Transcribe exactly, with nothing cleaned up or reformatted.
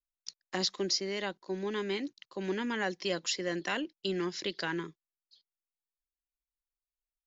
Es considera comunament com una malaltia occidental i no africana.